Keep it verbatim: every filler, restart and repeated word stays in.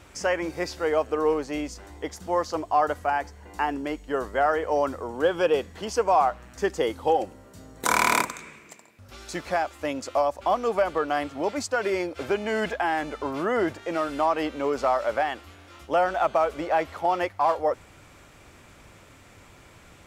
Exciting history of the Rosies, explore some artifacts, and make your very own riveted piece of art to take home. To cap things off, on November ninth, we'll be studying the nude and rude in our Naughty Knows Art event. Learn about the iconic artwork